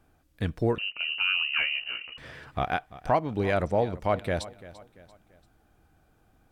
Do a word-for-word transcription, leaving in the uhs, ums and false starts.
important. Uh, probably out of all the podcasts